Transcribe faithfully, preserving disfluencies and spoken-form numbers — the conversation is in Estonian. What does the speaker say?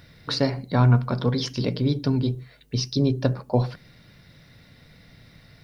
ukse ja annab ka turistile kviitungi, mis kinnitab kohvri.